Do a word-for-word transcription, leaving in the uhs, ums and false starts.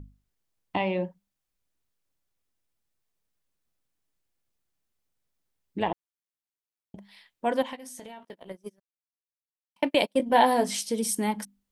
ايوه. لا، برضو الحاجة السريعة بتبقى لذيذة. تحبي اكيد بقى تشتري سناكس